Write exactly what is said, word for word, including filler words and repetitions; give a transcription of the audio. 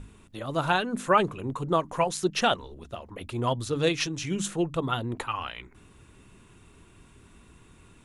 the other hand, Franklin could not cross the channel without making observations useful to mankind.